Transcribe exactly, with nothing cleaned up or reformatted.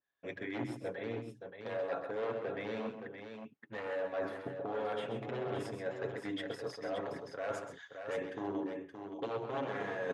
muito isso também, também, é, Lacan também, também, né, mas Foucault, eu acho incrível, assim, essa crítica social que tu traz, é que tu, é que tu colocou, né,